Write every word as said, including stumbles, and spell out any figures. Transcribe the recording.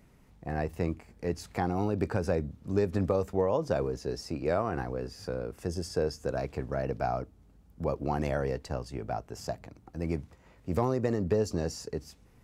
And I think it's kind of only because I lived in both worlds. I was a C E O and I was a physicist that I could write about what one area tells you about the second. I think if you've only been in business, it's